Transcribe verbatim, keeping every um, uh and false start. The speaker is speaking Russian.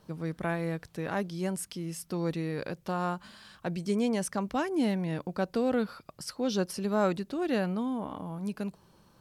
проекты, агентские истории. Это объединения с компаниями, у которых схожая целевая аудитория, но не конкурентная.